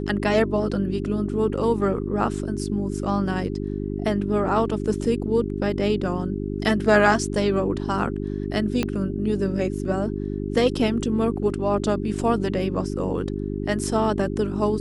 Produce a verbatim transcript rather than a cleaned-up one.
and Geirbold and Viglund rode over rough and smooth all night, and were out of the thick wood by day dawn. And whereas they rode hard, and Viglund knew the ways well, they came to Mirkwood Water before the day was old, and saw that the host